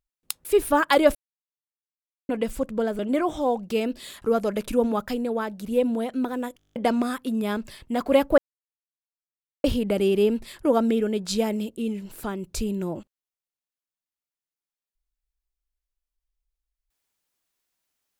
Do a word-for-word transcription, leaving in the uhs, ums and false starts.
FIFA ario the footballers ni ruhonge rwathondekirwo mwaka-ini wa ngiri ĩmwe magana kenda ma inya na kuria kwa ihinda rĩrĩ rugamirwo ni Gianni Infantino.